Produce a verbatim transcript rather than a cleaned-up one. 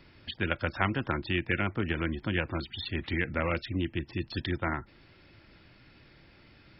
stela ka samda tang chi terang to yalo ni to ya tang shi ti dawa chini pe chi chi ta